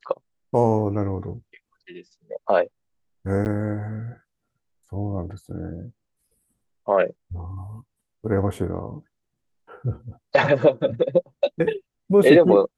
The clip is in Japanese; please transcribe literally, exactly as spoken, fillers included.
か。ああ、なるほど。っていう感じですね。はい。ええ、そうなんですね。はい。ああ、羨ましいな。え、もえ、しき、でも、